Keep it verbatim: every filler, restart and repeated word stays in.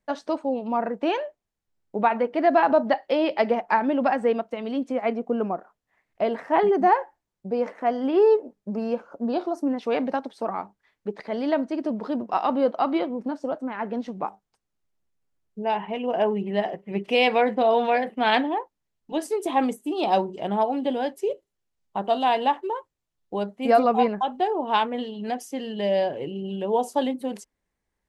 اشطفه مرتين، وبعد كده بقى ببدا ايه أجه... اعمله بقى زي ما بتعمليه انت عادي كل مره. الخل ده بيخليه بيخ... بيخلص من النشويات بتاعته بسرعه، بتخليه لما تيجي تطبخيه بيبقى ابيض ابيض، وفي نفس الوقت ما يعجنش في بعض. لا حلو قوي، لا تركية برضه اول مرة اسمع عنها. بصي انت حمستيني قوي، انا هقوم دلوقتي هطلع اللحمة وابتدي يلا بقى بينا. احضر، وهعمل نفس ال- الوصفة اللي انت قلتي